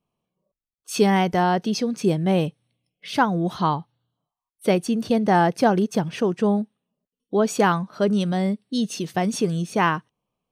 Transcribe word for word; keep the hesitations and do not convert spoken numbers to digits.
亲爱的弟兄姐妹，上午好。在今天的教理讲授中，我想和你们一起反省一下